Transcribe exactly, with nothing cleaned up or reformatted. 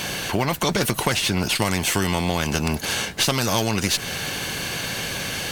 Well, I've got a bit of a question that's running through my mind, and something that I want to dis-